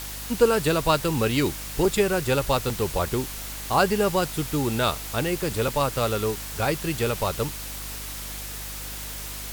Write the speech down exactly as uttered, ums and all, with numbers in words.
కుంతల జలపాతం మరియు పోచేరా జలపాతంతో పాటు ఆదిలాబాద్ చుట్టూ ఉన్న అనేక జలపాతాలలో గాయత్రి జలపాతం